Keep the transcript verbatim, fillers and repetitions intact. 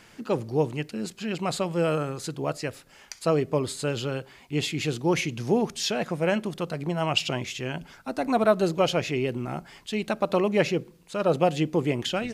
Tylko w Głownie to jest przecież masowa sytuacja w całej Polsce, że jeśli się zgłosi dwóch, trzech oferentów, to ta gmina ma szczęście, a tak naprawdę zgłasza się jedna, czyli ta patologia się coraz bardziej powiększa.